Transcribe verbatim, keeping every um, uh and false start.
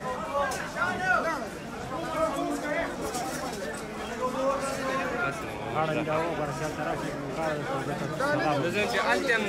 Presente anche